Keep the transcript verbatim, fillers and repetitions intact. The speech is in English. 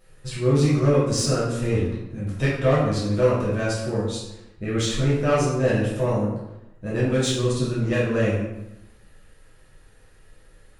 This rosy glow of the sun faded, and thick darkness enveloped that vast forest, in which twenty thousand men had fallen, and in which most of them yet lay.